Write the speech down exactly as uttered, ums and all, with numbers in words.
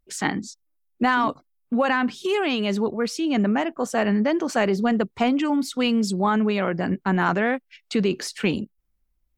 sense. Now, what I'm hearing is what we're seeing in the medical side and the dental side is when the pendulum swings one way or the, another to the extreme.